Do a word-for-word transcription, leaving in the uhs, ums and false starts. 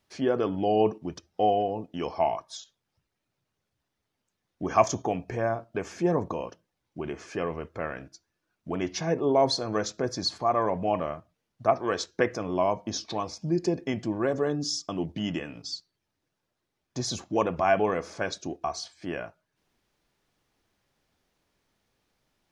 Fear the Lord with all your hearts. We have to compare the fear of God with the fear of a parent. When a child loves and respects his father or mother, that respect and love is translated into reverence and obedience. This is what the Bible refers to as fear.